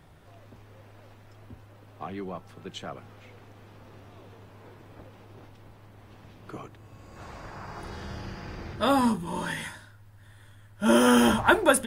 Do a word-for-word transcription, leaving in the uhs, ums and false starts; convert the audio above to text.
Are you up for the challenge? Good. Oh boy. Uh, I'm must be